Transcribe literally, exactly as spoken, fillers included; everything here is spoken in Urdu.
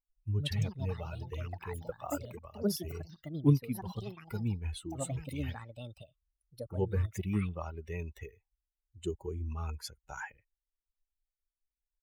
مجھے اپنے والدین کے انتقال کے بعد سے ان کی بہت کمی محسوس ہوتی ہے۔ وہ بہترین والدین تھے جو کوئی مانگ سکتا ہے۔